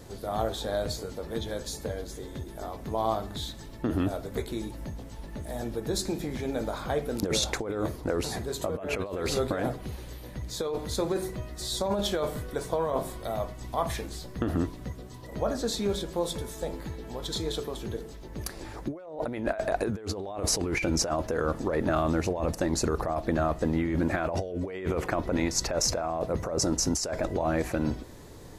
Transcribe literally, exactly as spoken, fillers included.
There's the R S S, there's the widgets, there's the uh, blogs, mm-hmm. uh, the wiki. And with this confusion and the hype and there's the, Twitter, there's, there's Twitter, a bunch of others, Facebook, right? Yeah. So, so with so much of plethora of uh, options, mm-hmm. what is a C E O supposed to think? What's a C E O supposed to do? Well, I mean, uh, there's a lot of solutions out there right now, and there's a lot of things that are cropping up, and you even had a whole wave of companies test out a presence in Second Life, and